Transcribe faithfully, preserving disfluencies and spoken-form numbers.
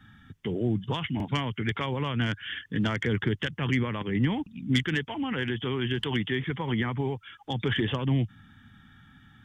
taureau de vache, mais enfin, en tous les cas, voilà, il y a quelques têtes arrivent à la Réunion, mais il ne connaît pas mal les autorités, il ne fait pas rien pour empêcher ça, donc.